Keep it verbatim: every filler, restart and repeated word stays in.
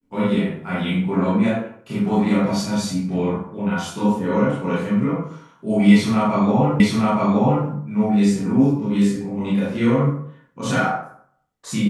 Oye, allí en Colombia, ¿qué podría pasar si por unas doce horas, por ejemplo, hubiese un apagón, hubiese un apagón, no hubiese luz, no hubiese comunicación? O sea, si